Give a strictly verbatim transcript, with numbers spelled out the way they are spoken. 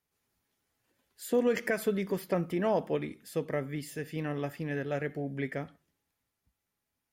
Solo il caso di Costantinopoli sopravvisse fino alla fine della Repubblica.